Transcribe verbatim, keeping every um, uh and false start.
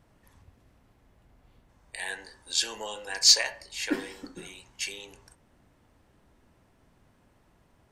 and zoom on that set showing the gene